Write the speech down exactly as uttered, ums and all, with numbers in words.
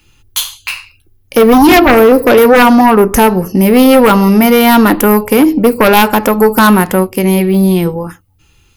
Ebinyeebwa bwe bikolebwamu olutabu ne biyiibwa mu mmere y'amatooke bikola akatogo k'amatooke n'ebinyeebwa.